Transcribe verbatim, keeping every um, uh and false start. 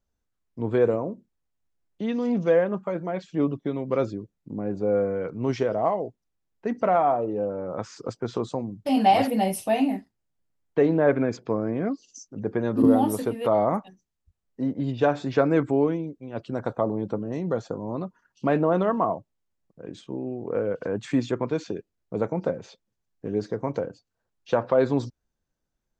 no verão, e no inverno faz mais frio do que no Brasil. Mas, é, no geral, tem praia, as, as pessoas são Tem mais. neve na Espanha? Tem neve na Espanha, dependendo do lugar onde Nossa, você que tá. delícia. E, e já, já nevou em, em- aqui na Catalunha também, em Barcelona, mas não é normal. É, Isso é, é difícil de acontecer, mas acontece. Beleza que acontece. Já faz uns